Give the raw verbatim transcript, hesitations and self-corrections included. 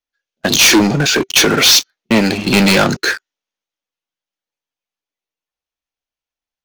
and shoe manufacturers in Yinjiang.